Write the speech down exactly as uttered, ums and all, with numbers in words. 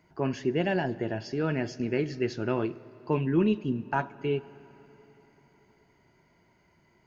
Considera l'alteració en els nivells de soroll com l'únic impacte